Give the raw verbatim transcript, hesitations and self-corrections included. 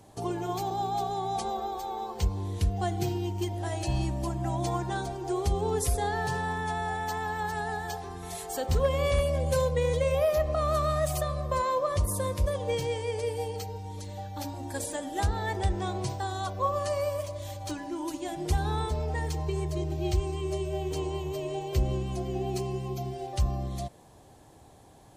Paligid ay puno ng dusa. Sa tuwing lumilipas ang bawat sandali, ang kasalanan ng tao'y tuluyan ng nagbibinhi.